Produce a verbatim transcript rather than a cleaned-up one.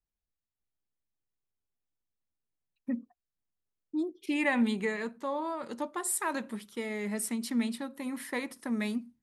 Mentira, amiga. Eu tô, eu tô passada, porque recentemente eu tenho feito também.